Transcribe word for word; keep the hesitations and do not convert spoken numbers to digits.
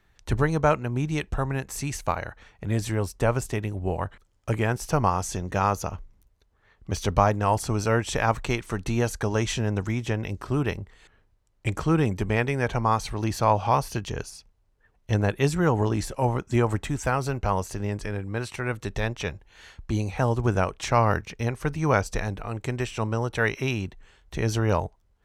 to bring about an immediate permanent ceasefire in Israel's devastating war against Hamas in Gaza. Mister Biden also was urged to advocate for de-escalation in the region, including, including demanding that Hamas release all hostages, and that Israel release over the over two thousand Palestinians in administrative detention being held without charge, and for the U S to end unconditional military aid to Israel.